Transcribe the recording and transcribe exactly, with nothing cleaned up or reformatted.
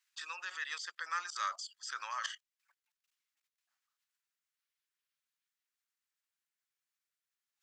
que não deveriam ser penalizados. Você não acha?